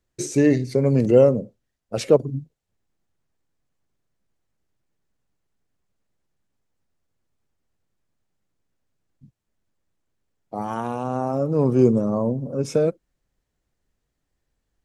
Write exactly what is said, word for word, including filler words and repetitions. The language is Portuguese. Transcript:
Sim, se eu não me engano. Acho que é o- Ah, não vi, não. Esse é...